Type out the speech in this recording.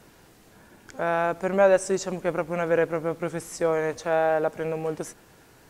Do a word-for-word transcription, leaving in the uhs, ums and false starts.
Eh, per me adesso diciamo che è proprio una vera e propria professione, cioè la prendo molto